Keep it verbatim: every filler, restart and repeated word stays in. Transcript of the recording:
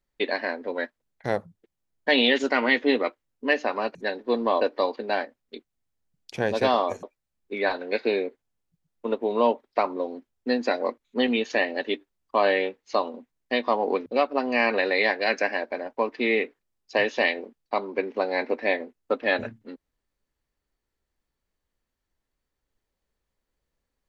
ติดอาหารถูกไหมครับถ้าอย่างนี้ก็จะทำให้พืชแบบไม่สามารถอย่างที่คุณบอกเติบโตขึ้นได้อีกใช่ใช่แล้วก็อีกอย่างหนึ่งก็คืออุณหภูมิโลกต่ำลงเนื่องจากแบบไม่มีแสงอาทิตย์คอยส่องให้ความอบอุ่นแล้วก็พลังงานหลายๆอย่างก็อาจจะหายไปนะพวกที่ใช้แสงทำเป็นพลังงานทดแทนทดแทนอ่ะอืม